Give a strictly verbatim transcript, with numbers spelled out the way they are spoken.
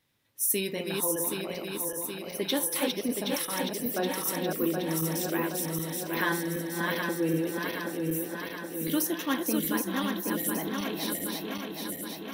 soothing the whole of the body. So just taking some time to focus on your breathing and your breath can make a really, really, really. You could also try things like now I think of meditation.